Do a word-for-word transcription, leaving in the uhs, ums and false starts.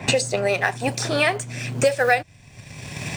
Interestingly enough, you can't differentiate